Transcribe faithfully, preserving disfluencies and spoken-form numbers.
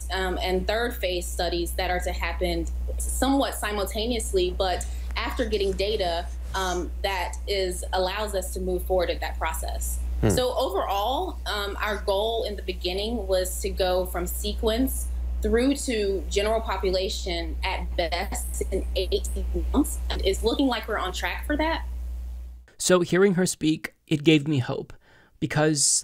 um, and third phase studies that are to happen somewhat simultaneously, but after getting data um, that is allows us to move forward at that process. Hmm. So overall, um, our goal in the beginning was to go from sequence through to general population at best in eighteen months, and it's looking like we're on track for that. So hearing her speak, it gave me hope, because